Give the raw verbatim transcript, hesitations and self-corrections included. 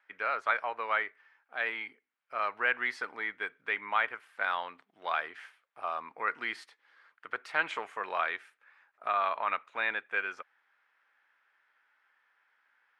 He does. I, although I I uh, read recently that they might have found life, um, or at least the potential for life, uh, on a planet that is